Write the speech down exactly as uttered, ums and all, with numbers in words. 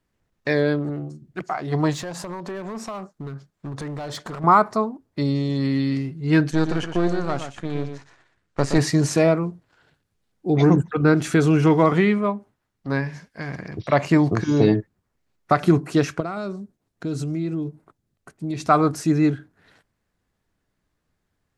Hum, epá, e a Manchester não tem avançado, né? Não tem gajos que rematam e, e entre outras coisas, acho que, para ser sincero, o Bruno Fernandes fez um jogo horrível, né? Eh, para aquilo que, Sim. para aquilo que é esperado. Casemiro, que tinha estado a decidir